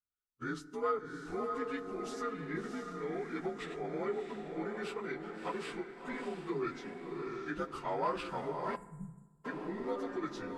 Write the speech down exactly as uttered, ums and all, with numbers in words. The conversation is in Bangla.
রেস্তোরাঁর প্রতিটি কোর্সের নির্বিঘ্ন এবং সময় মতো পরিবেশনে আমি সত্যিই মুগ্ধ হয়েছি। এটা খাওয়ার সামগ্রী উন্নত করেছে।